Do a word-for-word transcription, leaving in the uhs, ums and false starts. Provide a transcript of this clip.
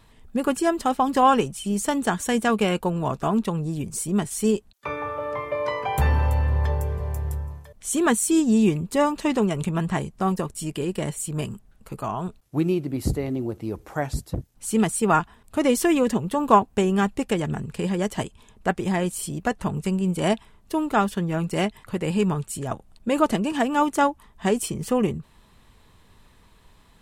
美國之音採訪咗嚟自新澤西州嘅共和黨眾議員史密斯。史密斯議員將推動人權問題當作自己嘅使命。佢講 We need to be standing with the oppressed. 史密斯話佢哋需要同中國被壓迫嘅人民企喺一齊，特別係持不同政見者、宗教信仰者，佢哋希望自由。美國曾經喺歐洲、喺前蘇聯